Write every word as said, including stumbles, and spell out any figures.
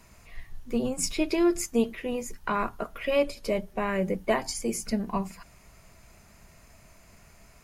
The institute's degrees are accredited by the Dutch system of